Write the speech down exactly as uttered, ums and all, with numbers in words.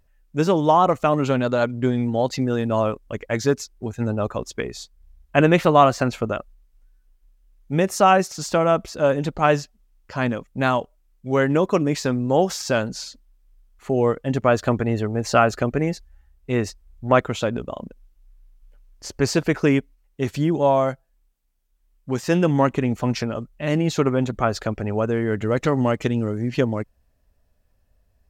There's a lot of founders right now that are doing multi-million dollar like exits within the no-code space. And it makes a lot of sense for them. Mid-sized to startups, uh, enterprise, kind of. Now, where no-code makes the most sense for enterprise companies or mid-sized companies is microsite development. Specifically, if you are within the marketing function of any sort of enterprise company, whether you're a director of marketing or a V P of marketing,